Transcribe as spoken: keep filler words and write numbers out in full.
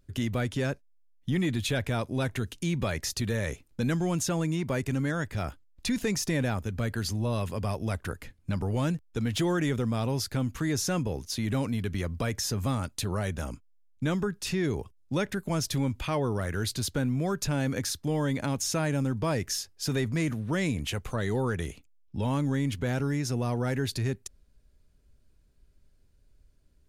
E-bike yet? You need to check out Lectric E-Bikes today, the number one selling e-bike in America. Two things stand out that bikers love about Lectric. Number one, the majority of their models come pre-assembled, so you don't need to be a bike savant to ride them. Number two, Lectric wants to empower riders to spend more time exploring outside on their bikes, so they've made range a priority. Long-range batteries allow riders to hit